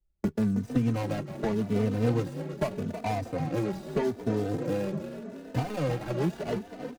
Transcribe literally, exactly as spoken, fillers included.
and singing all that before the game, and it was fucking awesome. It was so cool, and I don't know, I wish I,